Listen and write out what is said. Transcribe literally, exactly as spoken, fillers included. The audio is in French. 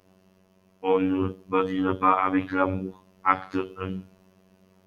On ne badine pas avec l'amour, acte un.